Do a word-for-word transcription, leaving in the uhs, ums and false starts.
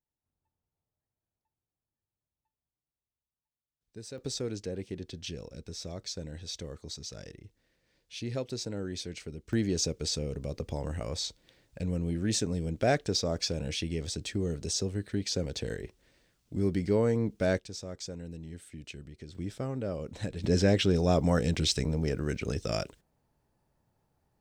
This episode is dedicated to Jill at the Sauk Centre Historical Society. She helped us in our research for the previous episode about the Palmer House, and when we recently went back to Sauk Centre, she gave us a tour of the Silver Creek Cemetery. We will be going back to Sauk Centre in the near future because we found out that it is actually a lot more interesting than we had originally thought.